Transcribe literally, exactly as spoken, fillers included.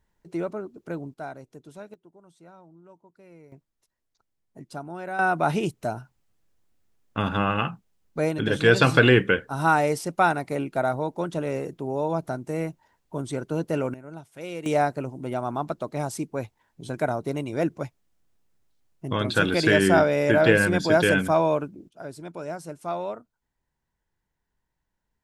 Te iba a pre- preguntar, este, tú sabes que tú conocías a un loco que el chamo era bajista. Ajá. Bueno, El de aquí entonces yo de San necesito, Felipe. ajá, ese pana que el carajo, concha, le tuvo bastantes conciertos de telonero en la feria, que los me llamaban para toques así, pues. Entonces el carajo tiene nivel, pues. Entonces Cónchale, quería sí, saber, sí a ver si tiene, me sí puede hacer el tiene. favor, a ver si me podías hacer el favor